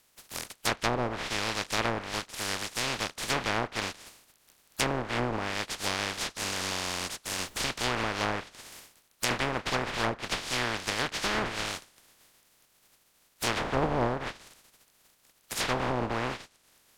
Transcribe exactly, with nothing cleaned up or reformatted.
I thought I was healed, I thought I had worked through everything, but to go back and interview my ex-wives and their moms and people in my life and be in a place where I could hear their truth was so hard, so humbling,